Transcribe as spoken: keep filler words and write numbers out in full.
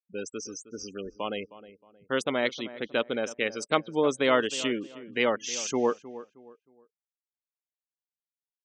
this. This is this is really funny. The first time I actually picked up an S K S, as comfortable as they are to shoot, they are short.